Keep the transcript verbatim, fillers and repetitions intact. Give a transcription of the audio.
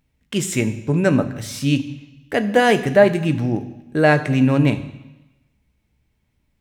ꯀꯤ ꯁꯦꯟ ꯄꯨꯝꯅꯃꯛ ꯑꯁꯤ ꯀꯗꯥꯏ ꯀꯗꯥꯏꯗꯒꯤꯕꯨ ꯂꯥꯛꯂꯤꯅꯣꯅꯦ?